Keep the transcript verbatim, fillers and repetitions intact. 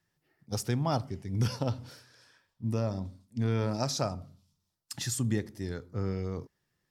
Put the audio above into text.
Asta e marketing, da. Da. Așa. Și subiecte.